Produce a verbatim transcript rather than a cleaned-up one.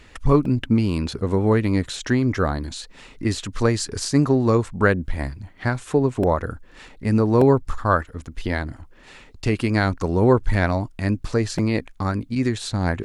A potent means of avoiding extreme dryness is to place a single loaf bread pan, half full of water, in the lower part of the piano, taking out the lower panel and placing it on either side